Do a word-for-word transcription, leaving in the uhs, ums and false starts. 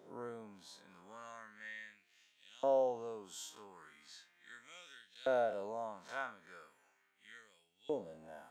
rooms and the one-armed man and all those stories. Your mother died a long time ago. You're a woman now.